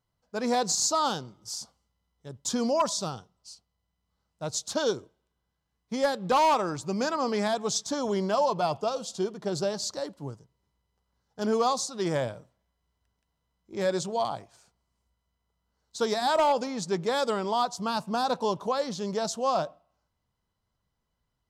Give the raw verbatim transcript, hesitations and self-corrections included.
that he had sons. He had two more sons. That's two. He had daughters. The minimum he had was two. We know about those two because they escaped with him. And who else did he have? He had his wife. So you add all these together in Lot's mathematical equation, guess what?